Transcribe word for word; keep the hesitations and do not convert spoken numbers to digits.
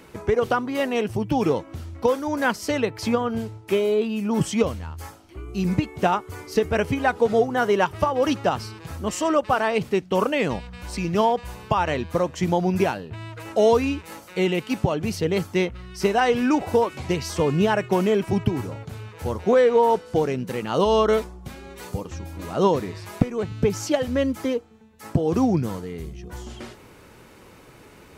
pero también el futuro, con una selección que ilusiona. Invicta se perfila como una de las favoritas, no solo para este torneo, sino para el próximo Mundial. Hoy, el equipo albiceleste se da el lujo de soñar con el futuro. Por juego, por entrenador, por sus jugadores, pero especialmente por uno de ellos.